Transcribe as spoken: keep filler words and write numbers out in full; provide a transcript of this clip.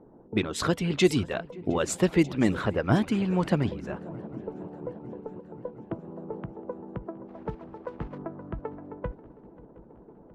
بنسخته الجديدة واستفد من خدماته المتميزة.